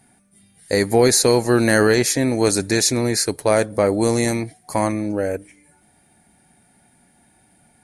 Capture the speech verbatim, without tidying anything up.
A voice-over narration was additionally supplied by William Conrad.